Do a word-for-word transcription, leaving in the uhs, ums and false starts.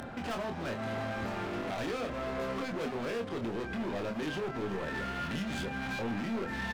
et quarante mètres. Par ailleurs, prévoyons être de retour à la maison pour Noël. Lise, Anguille,